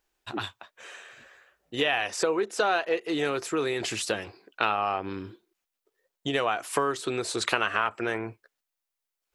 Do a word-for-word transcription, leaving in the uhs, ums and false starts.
Yeah. So it's, uh, it, you know, it's really interesting. Um, you know, at first when this was kind of happening,